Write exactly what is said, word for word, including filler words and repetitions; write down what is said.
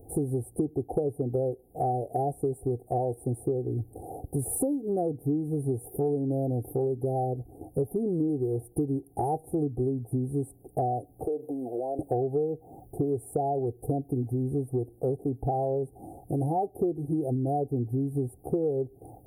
This is a stupid question, but I ask this with all sincerity. Did Satan know Jesus was fully man and fully God? If he knew this, did he actually believe Jesus uh, could be won over to his side with tempting Jesus with earthly powers? And how could he imagine Jesus could